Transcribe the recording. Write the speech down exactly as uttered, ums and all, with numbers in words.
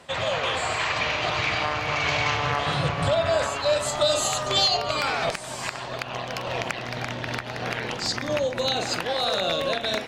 Goodness, it's the school bus! School bus one.